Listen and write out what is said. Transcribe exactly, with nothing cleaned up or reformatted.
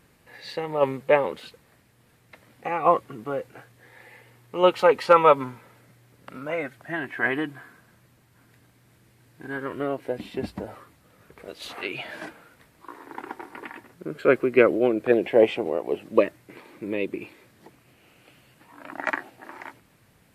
Some of them bounced out, but it looks like some of them may have penetrated. And I don't know if that's just a... Let's see. Looks like we got one penetration where it was wet, maybe.